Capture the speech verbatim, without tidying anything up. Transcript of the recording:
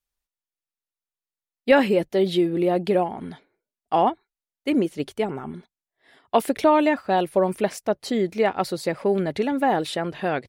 Jag heter Julia Gran. Ja, det är mitt riktiga namn. Av förklarliga skäl får de flesta tydliga associationer till en välkänd högtalare